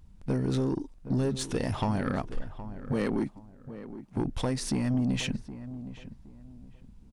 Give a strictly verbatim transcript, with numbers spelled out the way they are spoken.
There is a ledge there higher up, where we will place the ammunition.